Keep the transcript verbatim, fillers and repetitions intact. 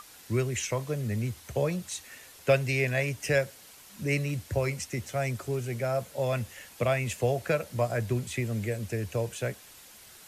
really struggling. They need points. Dundee United, they need points to try and close the gap on Brian's Falkirk, but I don't see them getting to the top six.